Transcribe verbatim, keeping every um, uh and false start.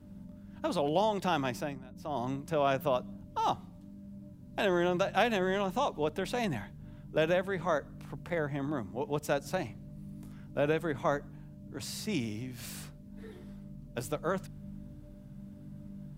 That was a long time I sang that song until I thought, oh, I never really, I never really thought what they're saying there. Let every heart prepare him room. What's that saying? Let every heart receive as the earth